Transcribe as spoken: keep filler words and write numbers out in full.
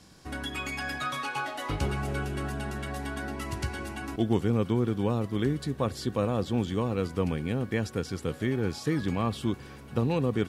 O governador Eduardo Leite participará às onze horas da manhã desta sexta-feira, seis de março, da nona abertura